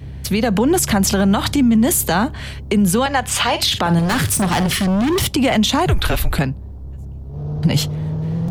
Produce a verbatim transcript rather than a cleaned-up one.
Weder Bundeskanzlerin noch die Minister in so einer Zeitspanne nachts noch eine vernünftige Entscheidung treffen können. Nicht.